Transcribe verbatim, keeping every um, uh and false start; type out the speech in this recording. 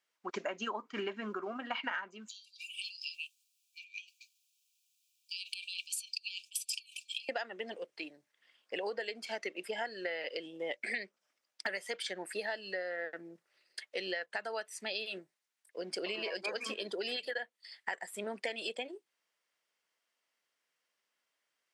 وتبقى دي اوضه الليفنج روم اللي احنا قاعدين فيه، تبقى ما بين الاوضتين. الاوضه اللي انت هتبقي فيها ال الريسبشن وفيها ال بتاع دوت اسمها ايه، وانت قولي لي انت قلتي انت قولي لي كده هتقسميهم تاني ايه تاني؟